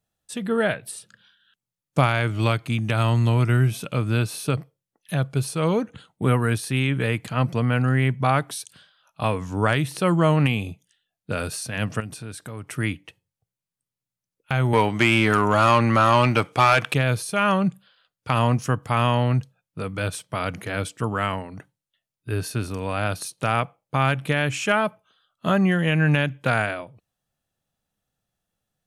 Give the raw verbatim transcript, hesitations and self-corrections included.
cigarettes. Five lucky downloaders of this uh, episode will receive a complimentary box of Rice-A-Roni, the San Francisco treat. I will be your round mound of podcast sound, pound for pound, the best podcast around. This is the Last Stop Podcast Shop on your internet dial.